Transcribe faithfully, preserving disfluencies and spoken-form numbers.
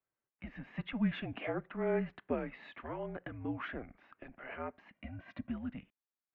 is a situation characterized by strong emotions and perhaps instability.